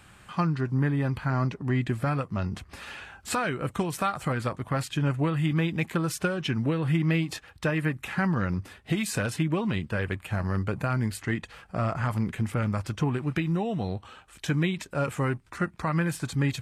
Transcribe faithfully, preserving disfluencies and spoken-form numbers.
one hundred million pounds redevelopment. So, of course, that throws up the question of, will he meet Nicola Sturgeon? Will he meet David Cameron? He says he will meet David Cameron, but Downing Street uh, haven't confirmed that at all. It would be normal to meet, uh, for a Prime Minister to meet